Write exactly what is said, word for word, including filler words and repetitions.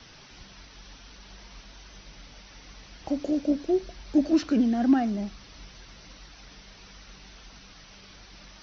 Ку-ку-ку-ку, кукушка ненормальная.